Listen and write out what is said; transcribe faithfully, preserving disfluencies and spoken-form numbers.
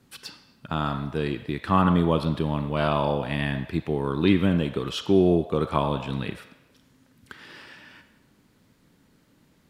Um, the, the economy wasn't doing well, and people were leaving. They'd go to school, go to college, and leave.